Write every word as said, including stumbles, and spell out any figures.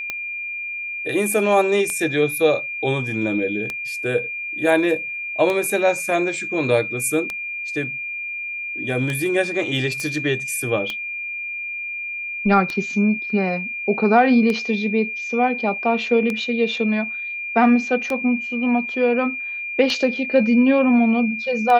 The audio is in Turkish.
Ya insan o an ne hissediyorsa onu dinlemeli. İşte yani ama mesela sen de şu konuda haklısın. İşte ya müziğin gerçekten iyileştirici bir etkisi var. Ya kesinlikle o kadar iyileştirici bir etkisi var ki, hatta şöyle bir şey yaşanıyor. Ben mesela çok mutsuzum, atıyorum. Beş dakika dinliyorum onu, bir kez daha